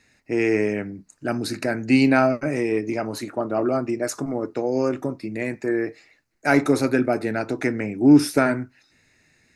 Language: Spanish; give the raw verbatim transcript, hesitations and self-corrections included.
eh, la música andina, eh, digamos, y cuando hablo de andina es como de todo el continente, hay cosas del vallenato que me gustan,